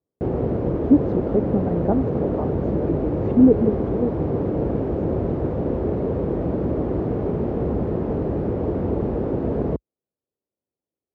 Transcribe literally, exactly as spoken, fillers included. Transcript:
Hierzu trägt man einen Ganzkörperanzug, in dem viele Elektroden